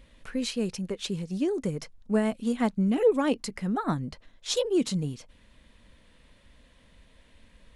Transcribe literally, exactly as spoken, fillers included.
Appreciating that she had yielded where he had no right to command, she mutinied.